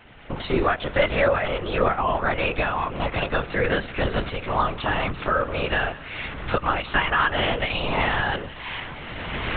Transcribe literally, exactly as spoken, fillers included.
to watch a video and you are all ready to go. I'm not going to go through this because it takes a long time for me to put my sign on in and